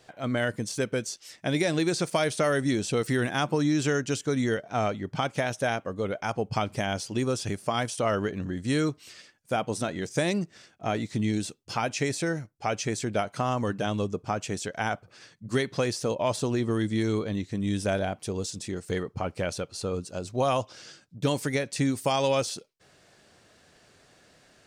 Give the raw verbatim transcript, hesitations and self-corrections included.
American Snippets. And again, leave us a five-star review. So if you're an Apple user, just go to your uh, your podcast app or go to Apple Podcasts. Leave us a five-star written review. If Apple's not your thing, uh, you can use Podchaser, podchaser dot com, or download the Podchaser app. Great place to also leave a review, and you can use that app to listen to your favorite podcast episodes as well. Don't forget to follow us